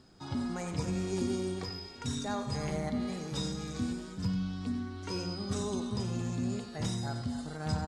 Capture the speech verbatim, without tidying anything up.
ไม่ดีเจ้าแอบหนีทิ้งลูกหนีไปกับใคร